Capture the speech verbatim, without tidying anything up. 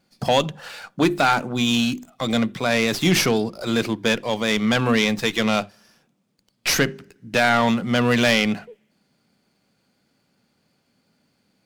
pod. With that, we are going to play, as usual, a little bit of a memory and take you on a trip down memory lane.